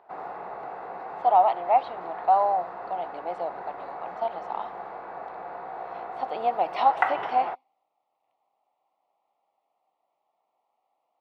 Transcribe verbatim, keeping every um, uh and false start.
Sau đó bạn đến rap cho mình một câu. Câu này đến bây giờ mình còn nhớ vẫn rất là rõ. Sao tự nhiên mày toxic thế?